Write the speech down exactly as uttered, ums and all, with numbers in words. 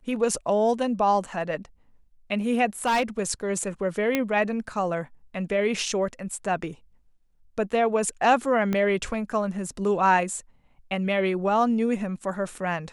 He was old and bald-headed, and he had side whiskers that were very red in color and very short and stubby. But there was ever a merry twinkle in his blue eyes, and Mary well knew him for her friend.